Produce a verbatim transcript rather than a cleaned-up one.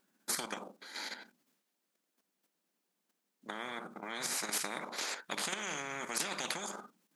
C'est ça. Ouais, ouais, c'est ça. Après, euh, vas-y, à ton tour.